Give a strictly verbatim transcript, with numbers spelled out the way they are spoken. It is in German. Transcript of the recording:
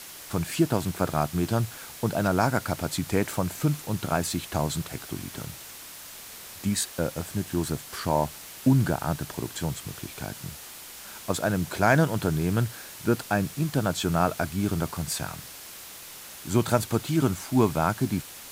von viertausend Quadratmetern und einer Lagerkapazität von fünfunddreißigtausend Hektolitern. Dies eröffnet Joseph Pshaw ungeahnte Produktionsmöglichkeiten. Aus einem kleinen Unternehmen wird ein international agierender Konzern. So transportieren Fuhrwerke die